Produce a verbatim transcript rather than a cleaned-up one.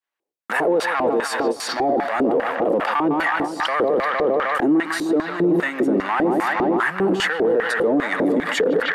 That was how this whole small bundle of a podcast started. And like so many things in life, I'm not sure where it's going in the future.